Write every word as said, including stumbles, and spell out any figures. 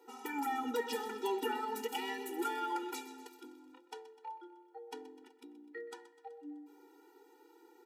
Around the jungle, round and round.